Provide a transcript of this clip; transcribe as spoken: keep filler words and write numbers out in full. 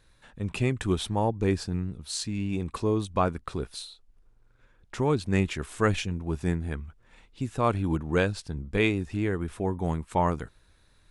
and came to a small basin of sea enclosed by the cliffs. Troy's nature freshened within him. He thought he would rest and bathe here before going farther.